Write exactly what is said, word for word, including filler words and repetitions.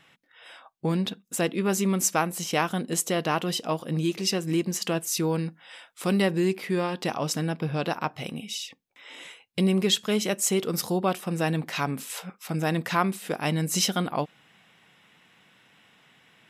Und seit über siebenundzwanzig Jahren ist er dadurch auch in jeglicher Lebenssituation von der Willkür der Ausländerbehörde abhängig. In dem Gespräch erzählt uns Robert von seinem Kampf, von seinem Kampf für einen sicheren Aufenthalt.